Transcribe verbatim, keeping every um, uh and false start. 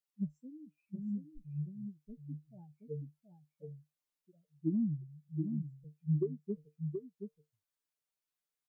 The sun is shining down such a flash, such a flash, that gleam, gleam, very different, very different.